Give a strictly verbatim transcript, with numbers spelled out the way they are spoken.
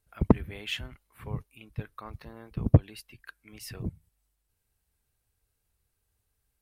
Abbreviation for Intercontinental Ballistic Missile.